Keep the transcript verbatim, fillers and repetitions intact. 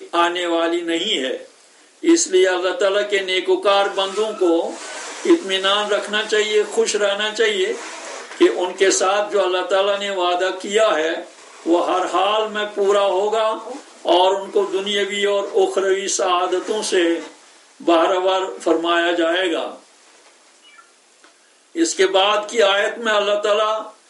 आने वाली नहीं है। इसलिए अल्लाह ताला के नेकोकार बंदों को इत्मीनान रखना चाहिए, खुश रहना चाहिए कि उनके साथ जो अल्लाह ताला ने वादा किया है वो हर हाल में पूरा होगा और उनको दुनियावी और उखरवी सआदतों से बहरवर फरमाया जाएगा। इसके बाद की आयत में अल्लाह ताला